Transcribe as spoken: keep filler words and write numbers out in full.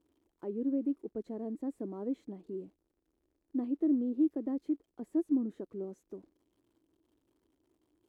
आयुर्वेदिक उपचारांचा समावेश नाहीये. नाहीतर मीही कदाचित असंच म्हणू शकलो असतो.